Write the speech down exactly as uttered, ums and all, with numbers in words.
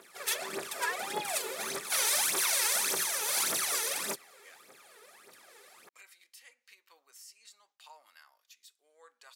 But if you take people with seasonal pollen allergies or dust